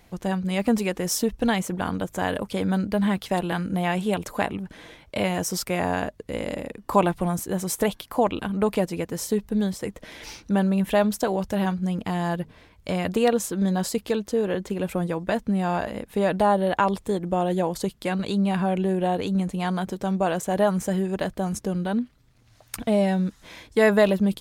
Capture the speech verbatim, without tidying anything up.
återhämtning. Jag kan tycka att det är supernice ibland att så här, okej, okay, men den här kvällen när jag är helt själv eh, så ska jag eh, kolla på någon, alltså sträckkolla. Då kan jag tycka att det är supermysigt. Men min främsta återhämtning är eh, dels mina cykelturer till och från jobbet. När jag, för jag, där är det alltid bara jag och cykeln. Inga hörlurar, ingenting annat, utan bara så här, rensa huvudet den stunden. Jag är väldigt mycket